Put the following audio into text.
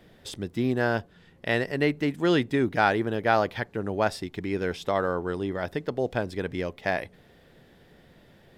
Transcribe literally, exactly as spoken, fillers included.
Medina, and and they, they really do. God, even a guy like Hector Nwesi could be either a starter or a reliever. I think the bullpen's going to be okay.